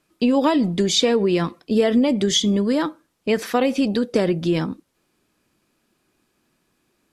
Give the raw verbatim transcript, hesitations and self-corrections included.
Yuɣal-d ucawi, yerna-d ucenwi, iḍfer-it-id utergi.